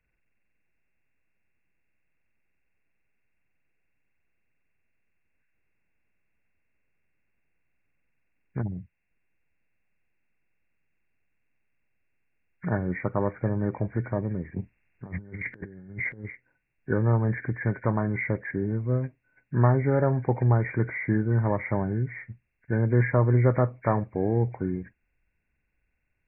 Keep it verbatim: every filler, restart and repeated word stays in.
É, é, isso acaba ficando meio complicado mesmo. Nas minhas experiências, eu normalmente que tinha que tomar iniciativa, mas eu era um pouco mais flexível em relação a isso. E aí eu deixava eles adaptar um pouco e